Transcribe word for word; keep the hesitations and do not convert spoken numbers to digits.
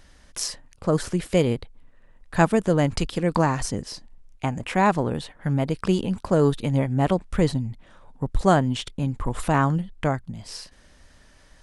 closely fitted, covered the lenticular glasses, and the travelers, hermetically enclosed in their metal prison, were plunged in profound darkness.